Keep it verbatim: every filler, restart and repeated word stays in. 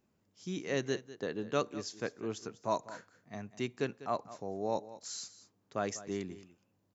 He added that the dog is fed roasted pork and taken out for walks twice daily.